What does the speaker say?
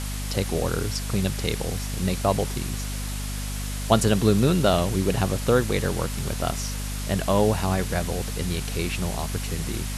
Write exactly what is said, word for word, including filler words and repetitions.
take orders, clean up tables, and make bubble teas. Once in a blue moon, though, we would have a third waiter working with us, and oh how I reveled in the occasional opportunity